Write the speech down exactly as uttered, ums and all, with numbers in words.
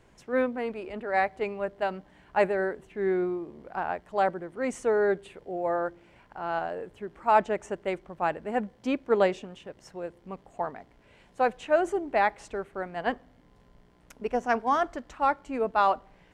room, maybe interacting with them either through uh, collaborative research or uh, through projects that they've provided. They have deep relationships with McCormick. So I've chosen Baxter for a minute because I want to talk to you about